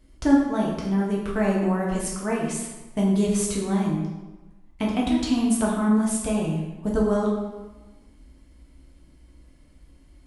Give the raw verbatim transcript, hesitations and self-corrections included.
doth late and early pray more of his grace than gifts to lend, and entertains the harmless day with a will